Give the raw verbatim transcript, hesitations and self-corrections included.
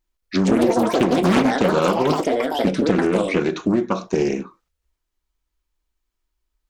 Je vous l'exemple du cadavre que tout à l'heure j'avais trouvé par terre.